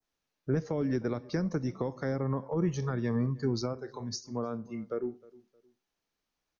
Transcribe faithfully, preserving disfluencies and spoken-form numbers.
Le foglie della pianta di coca erano originariamente usate come stimolanti in Perù.